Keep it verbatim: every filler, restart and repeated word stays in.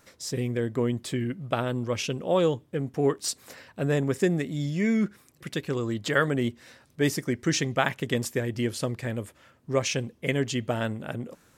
saying they're going to ban Russian oil imports. And then within the E U, particularly Germany, basically pushing back against the idea of some kind of Russian energy ban. And